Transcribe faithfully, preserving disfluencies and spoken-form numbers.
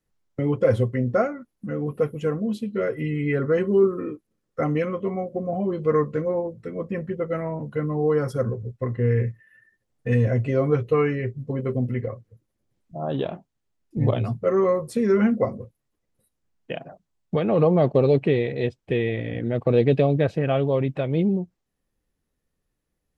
Me gusta eso, pintar, me gusta escuchar música y el béisbol también lo tomo como hobby, pero tengo, tengo tiempito que no, que no voy a hacerlo, pues, porque eh, aquí donde estoy es un poquito complicado. Ah, ya. Entonces, Bueno, pero sí, de vez en cuando. ya. Bueno, no, me acuerdo que este, me acordé que tengo que hacer algo ahorita mismo.